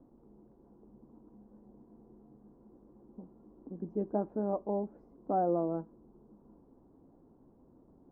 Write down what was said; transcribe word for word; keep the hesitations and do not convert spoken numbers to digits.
где кафе олд сипайлово